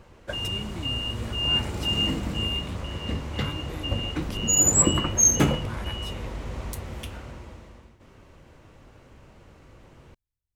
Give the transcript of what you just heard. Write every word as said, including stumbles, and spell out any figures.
Atye neno wer apar acel man bene apar acel.